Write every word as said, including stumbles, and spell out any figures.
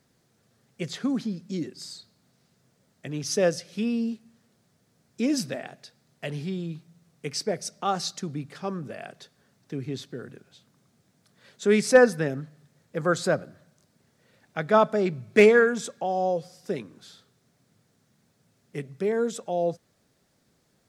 It's who he is. And he says he is that, and he expects us to become that through his Spirit in us. So he says then, in verse seven, agape bears all things. It bears all things.